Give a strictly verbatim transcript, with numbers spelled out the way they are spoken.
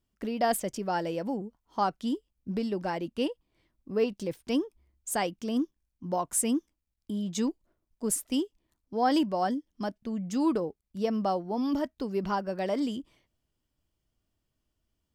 ಕ್ರೀಡಾ ಸಚಿವಾಲಯವು ಹಾಕಿ, ಬಿಲ್ಲುಗಾರಿಕೆ, weightlifting, cycling, boxing, ಈಜು, ಕುಸ್ತಿ, ವಾಲಿಬಾಲ್ ಮತ್ತು ಜೂಡೋ ಎಂಬ ಒಂಬತ್ತು ವಿಭಾಗಗಳಲ್ಲಿ